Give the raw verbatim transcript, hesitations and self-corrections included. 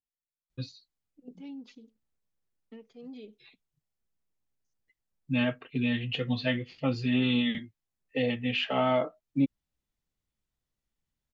Entendi, entendi. né? Porque daí a gente já consegue fazer, é, deixar